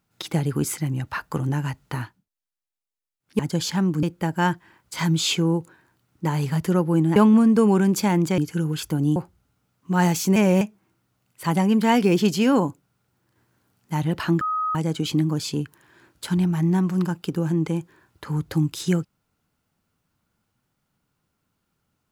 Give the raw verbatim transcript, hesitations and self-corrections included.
기다리고 있으라며 밖으로 나갔다. 아저씨 한 분 있다가 잠시 후 나이가 들어 보이는 영문도 모른 채 앉아 들어오시더니 마야씨네. 사장님 잘 계시지요? 나를 반갑게 맞아주시는 것이 전에 만난 분 같기도 한데 도통 기억이